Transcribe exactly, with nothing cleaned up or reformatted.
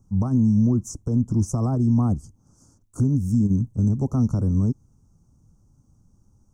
bani mulți pentru salarii mari, când vin, în epoca în care noi